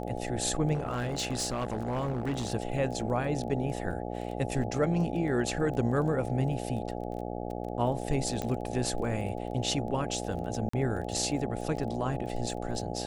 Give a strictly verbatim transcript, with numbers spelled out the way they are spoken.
and through swimming eyes she saw the long ridges of heads rise beneath her, and through drumming ears heard the murmur of many feet. All faces looked this way, and she watched them as a mirror to see the reflected light of his presence.